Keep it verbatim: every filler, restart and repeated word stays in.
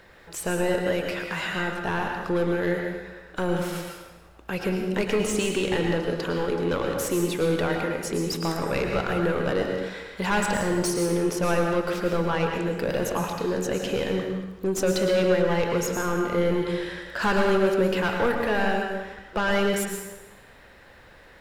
of it, like I have that glimmer of I can I can see the end of the tunnel, even though it seems really dark and it seems far away, but I know that it it has to end soon, and so I look for the light and the good as often as I can. And so today my light was found in cuddling with my cat Orca, buying